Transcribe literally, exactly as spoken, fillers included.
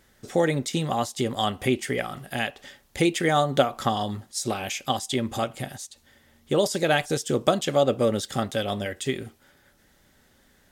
supporting Team Ostium on Patreon at patreon.com slash Ostium Podcast. You'll also get access to a bunch of other bonus content on there too.